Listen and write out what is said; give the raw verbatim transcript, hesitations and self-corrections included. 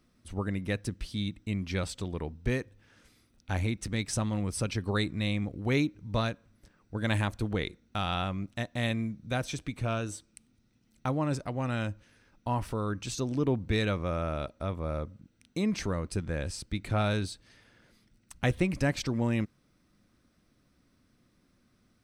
So we're going to get to Pete in just a little bit. I hate to make someone with such a great name wait, but we're going to have to wait. Um, and that's just because I want to I want to offer just a little bit of a of a intro to this, because I think Dexter Williams